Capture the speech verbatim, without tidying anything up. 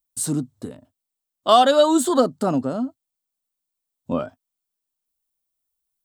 するって、あれは嘘だったのか？おい、